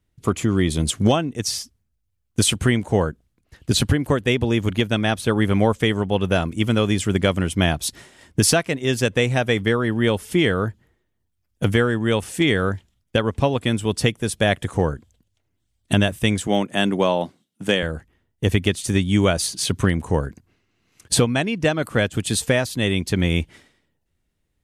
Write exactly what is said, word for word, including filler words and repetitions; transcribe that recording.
for two reasons. One, it's the Supreme Court. The Supreme Court, they believe, would give them maps that were even more favorable to them, even though these were the governor's maps. The second is that they have a very real fear, a very real fear that Republicans will take this back to court and that things won't end well there if it gets to the U S Supreme Court. So many Democrats, which is fascinating to me,